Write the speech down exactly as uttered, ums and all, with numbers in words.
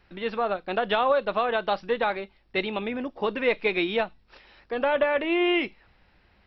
ਜਜ਼ਬਾਤ ਕਹਿੰਦਾ ਜਾ ਓਏ ਦਫਾ ਹੋ ਜਾ, ਦੱਸ ਦੇ ਜਾ ਕੇ, ਤੇਰੀ ਮੰਮੀ ਮੈਨੂੰ ਖੁਦ ਵੇਖ ਕੇ ਗਈ ਆ। ਕਹਿੰਦਾ ਡੈਡੀ